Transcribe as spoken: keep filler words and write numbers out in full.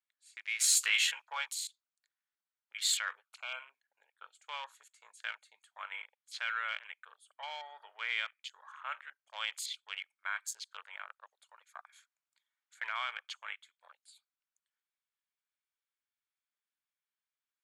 See these station points? We start with ten, and then it goes twelve, fifteen, seventeen, twenty, et cetera, and it goes all the way up to one hundred points when you max this building out at level twenty-five. For now, I'm at twenty-two points.